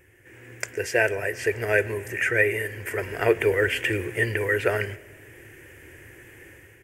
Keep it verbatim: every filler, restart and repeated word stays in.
the satellite signal. I moved the tray in from outdoors to indoors on